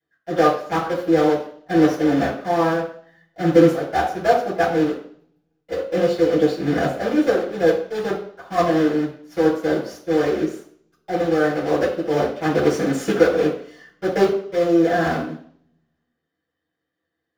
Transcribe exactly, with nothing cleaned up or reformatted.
adult soccer field and listen in their car and things like that. So that's what got me initially interested in this. And these are, you know, those are common sorts of stories anywhere in the world that people are trying to listen secretly. But they, they um,